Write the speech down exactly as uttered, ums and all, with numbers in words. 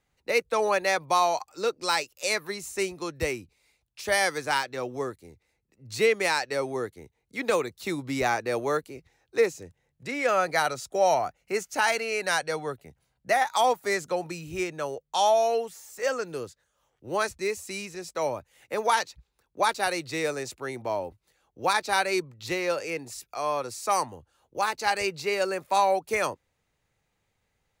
They throwing that ball, look like every single day. Travis out there working. Jimmy out there working. You know the Q B out there working. Listen, Deion got a squad. His tight end out there working. That offense going to be hitting on all cylinders once this season starts. And watch, watch how they gel in spring ball. Watch how they gel in uh, the summer. Watch how they gel in fall camp.